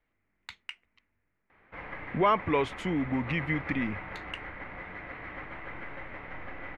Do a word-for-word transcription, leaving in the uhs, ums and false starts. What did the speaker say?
one plus two go give you three.